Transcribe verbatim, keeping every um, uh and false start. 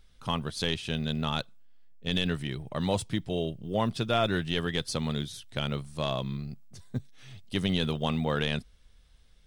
conversation and not an interview. Are most people warm to that, or do you ever get someone who's kind of um, giving you the one-word answer?